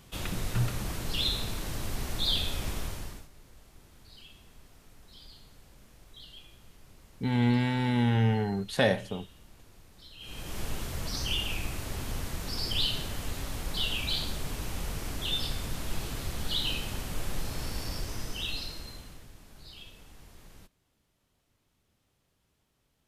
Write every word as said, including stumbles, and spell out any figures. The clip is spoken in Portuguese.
Hum, certo.